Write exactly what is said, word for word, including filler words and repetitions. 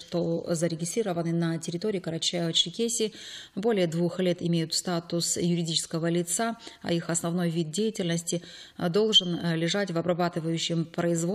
что зарегистрированы на территории Карачаева-Черкесии, более двух лет имеют статус юридического лица, а их основной вид деятельности должен лежать в обрабатывающем производстве